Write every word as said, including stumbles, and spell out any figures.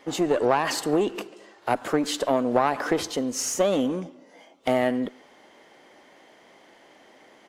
told you that last week I preached on why Christians sing, and